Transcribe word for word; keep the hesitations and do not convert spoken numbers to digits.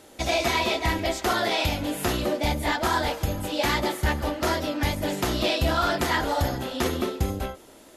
Nedelja je dan bez škole, emisiju deca vole, Klincijada svakom godin, majstorski je i od zavodi.